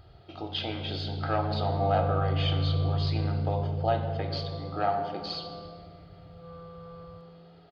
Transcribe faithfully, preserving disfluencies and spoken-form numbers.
Changes in chromosomal aberrations were seen in both flight-fixed and ground-fixed